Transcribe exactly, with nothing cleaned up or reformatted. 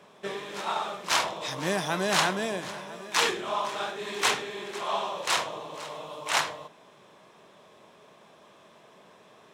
همه همه همه